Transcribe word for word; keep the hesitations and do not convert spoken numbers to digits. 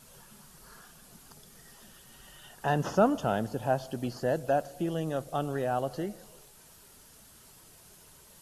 And sometimes it has to be said that feeling of unreality